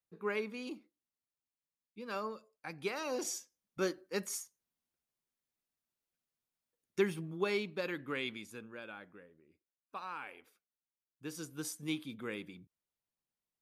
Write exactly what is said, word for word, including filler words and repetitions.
gravy, you know, I guess, but it's, there's way better gravies than red eye gravy. Five. This is the sneaky gravy.